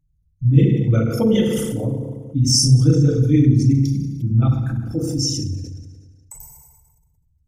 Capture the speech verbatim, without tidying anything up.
Mais pour la première fois, ils sont réservés aux équipes de marques professionnelles.